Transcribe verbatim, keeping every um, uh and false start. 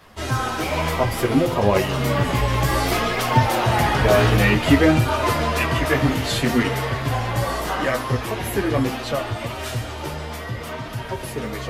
カプセルも可愛い。いやいいね、駅弁、駅弁渋い。いやこれカプセルがめっちゃカプセルめっちゃ